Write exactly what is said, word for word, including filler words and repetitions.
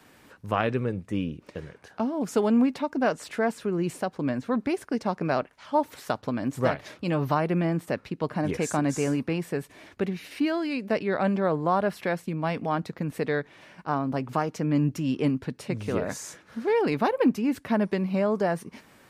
vitamin D in it. Oh, so when we talk about stress relief supplements, we're basically talking about health supplements, right. that, you know, vitamins that people kind of yes, take on yes. a daily basis. But if you feel you, that you're under a lot of stress, you might want to consider um, like vitamin D in particular. Yes. Really, vitamin D has kind of been hailed as